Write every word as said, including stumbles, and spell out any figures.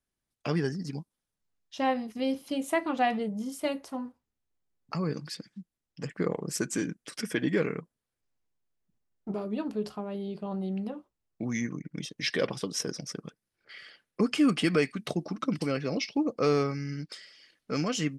Ah oui, vas-y, dis-moi. J'avais fait ça quand j'avais dix-sept ans. Ah ouais, donc c'est... D'accord, c'était tout à fait légal alors. Bah oui, on peut travailler quand on est mineur. Oui, oui, oui, c'est jusqu'à partir de seize ans, c'est vrai. Ok, ok, bah écoute, trop cool comme première expérience, je trouve. Euh, euh, moi, j'ai